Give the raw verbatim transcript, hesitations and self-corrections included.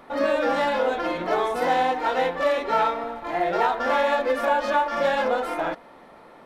qui dansait avec les gars, elle a prévu sa Jean-Pierre le cinq.